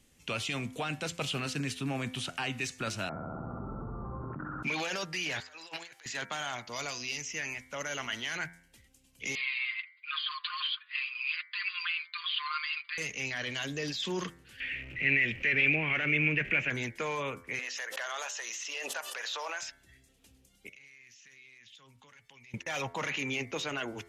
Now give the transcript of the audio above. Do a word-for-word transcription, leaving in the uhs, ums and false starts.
situación. ¿Cuántas personas en estos momentos hay desplazadas? Muy buenos días. Un saludo muy especial para toda la audiencia en esta hora de la mañana. Eh, nosotros en este momento solamente en Arenal del Sur en el, tenemos ahora mismo un desplazamiento eh, cercano a las seiscientas personas. Eh, se, son correspondientes a dos corregimientos, San Agustín